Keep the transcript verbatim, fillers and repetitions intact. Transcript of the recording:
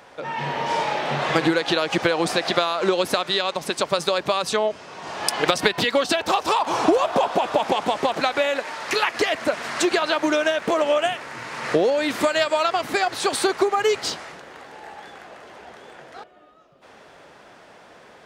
Magnoula qui la récupère, Rousselet qui va le resservir dans cette surface de réparation. Il va se mettre pied gauche, tête rentrant. Hop, hop, hop, hop, hop, hop, hop, la belle claquette du gardien boulonnais, Paul Rollet. Oh, il fallait avoir la main ferme sur ce coup, Malik.